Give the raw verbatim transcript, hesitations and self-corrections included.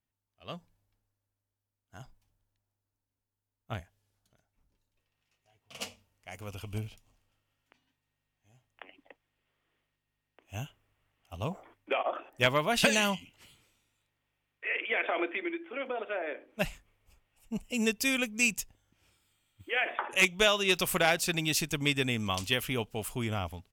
Hello? Huh? Oh ja. Kijken wat er gebeurt. Ja? Ja? Hallo? Dag. Ja, waar was je hey. nou? Jij zou me tien minuten terugbellen, zei je. Nee. nee, natuurlijk niet. Yes. Ik belde je toch voor de uitzending. Je zit er middenin, man. Jeffrey Ophoff, goedenavond.